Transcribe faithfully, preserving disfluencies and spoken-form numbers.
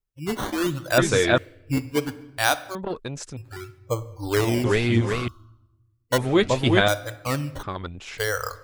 In this series of essays, he exhibits admirable instances of grave, grave, of which of he which had an uncommon share.